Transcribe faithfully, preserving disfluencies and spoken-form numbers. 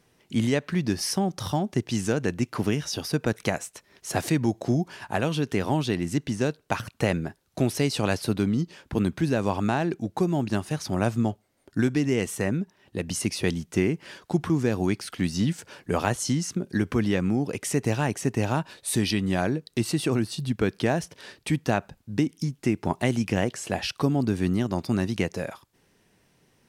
Il y a plus de cent trente épisodes à découvrir sur ce podcast. Ça fait beaucoup, alors je t'ai rangé les épisodes par thème. Conseils sur la sodomie pour ne plus avoir mal ou comment bien faire son lavement. Le B D S M, la bisexualité, couple ouvert ou exclusif, le racisme, le polyamour, et cetera, et cetera. C'est génial et c'est sur le site du podcast. Tu tapes bit point ly slash comment devenir dans ton navigateur.